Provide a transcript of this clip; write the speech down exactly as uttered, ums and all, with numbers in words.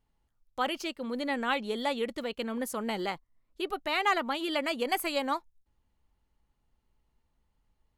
பரீட்சைக்கு முந்தின நாள் எல்லாம் எடுத்து வைக்கணும்னு சொன்னேன்ல, இப்ப பேனால மை இல்லன்னா என்ன செய்யணும்?